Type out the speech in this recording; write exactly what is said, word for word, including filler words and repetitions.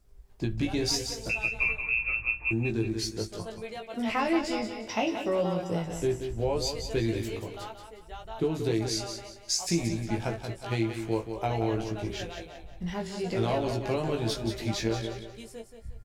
The biggest in Middle East at the time. How did you pay for all of this? It was very difficult. Those days, still we had to pay for our education. And how did you do it? And I was a primary school teacher.